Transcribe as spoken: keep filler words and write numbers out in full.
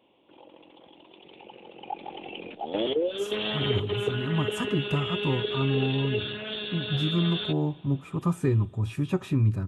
そうですね。まあ、さっき言った、あと、あの、自分のこう、目標達成のこう、執着心みたいな